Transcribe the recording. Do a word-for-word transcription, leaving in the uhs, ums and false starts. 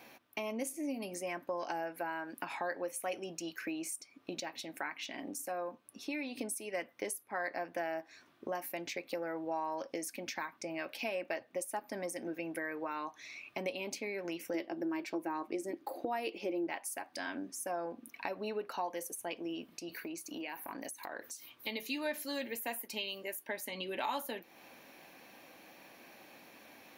And this is an example of um, a heart with slightly decreased ejection fraction. So here you can see that this part of the left ventricular wall is contracting okay, but the septum isn't moving very well, and the anterior leaflet of the mitral valve isn't quite hitting that septum. So I, we would call this a slightly decreased E F on this heart. And if you were fluid resuscitating this person, you would also